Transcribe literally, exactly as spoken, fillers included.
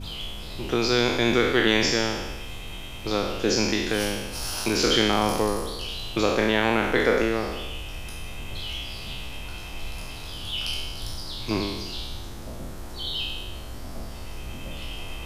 Entonces, en tu experiencia, o sea, ¿te sentiste decepcionado por, o sea, tenías una expectativa? Mm.